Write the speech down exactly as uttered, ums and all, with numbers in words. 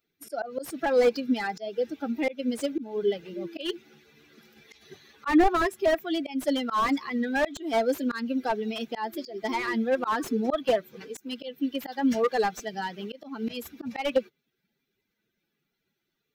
वो सुपरलेटिव में आ जाएगा, तो कंपैरेटिव में सिर्फ मोर लगेगा। ओके, अनवर वॉक्स केयरफुली देन सलेमान, अनवर जो है वो सलमान के मुकाबले में एहतियात से चलता है। अनवर वॉक्स मोर केयरफुल, इसमें केयरफुल के साथ हम मोर का लफ्ज लगा देंगे, तो हमें इसको कंपैरेटिव